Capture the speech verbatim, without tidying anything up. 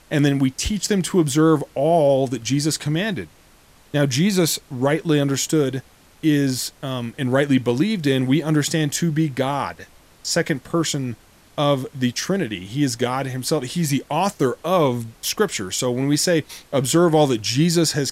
and then we teach them to observe all that Jesus commanded. Now, Jesus, rightly understood, is um, and rightly believed in, we understand to be God, second person of the Trinity. He is God himself. He's the author of Scripture. So when we say observe all that Jesus has